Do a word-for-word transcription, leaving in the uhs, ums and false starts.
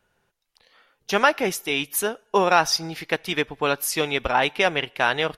Jamaica Estates ora ha significative popolazioni ebraiche americane ortodosse.